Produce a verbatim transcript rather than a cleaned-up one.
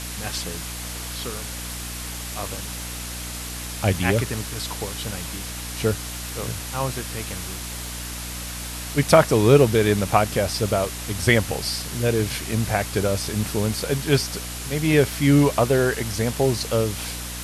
message, sort of, of an idea, academic discourse, an idea. Sure. So sure. How is it taken root? We've talked a little bit in the podcast about examples that have impacted us, influenced, and just maybe a few other examples of